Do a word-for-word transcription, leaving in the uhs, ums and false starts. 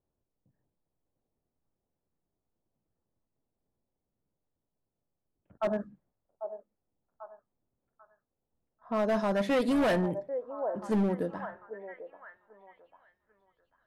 好的，好的，好的，是英文字幕对吧？